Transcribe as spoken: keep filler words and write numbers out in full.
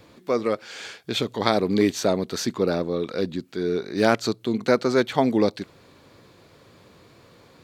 padra, és akkor három-négy számot a Szikorával együtt játszottunk, tehát az egy hangulati